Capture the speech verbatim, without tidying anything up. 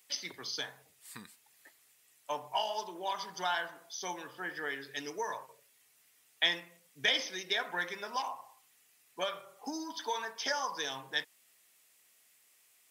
sixty percent hmm. of all the washer, dryers, soap, and refrigerators in the world. And basically, they're breaking the law. But who's going to tell them that